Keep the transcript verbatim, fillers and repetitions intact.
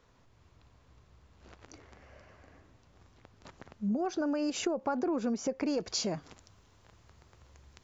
Можно мы еще подружимся крепче?